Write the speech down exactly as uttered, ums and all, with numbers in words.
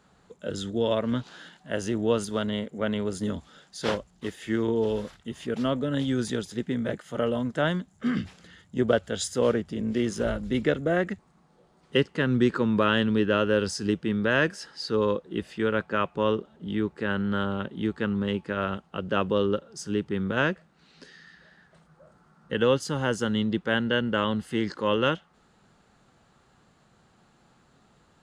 as warm as it was when it when it was new. So if you if you're not gonna use your sleeping bag for a long time, you better store it in this uh, bigger bag. It can be combined with other sleeping bags, so if you're a couple, you can uh, you can make a, a double sleeping bag. It also has an independent downfill collar.